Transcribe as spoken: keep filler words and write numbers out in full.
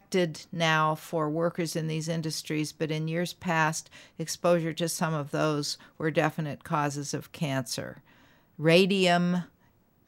now for workers in these industries, but in years past, exposure to some of those were definite causes of cancer. Radium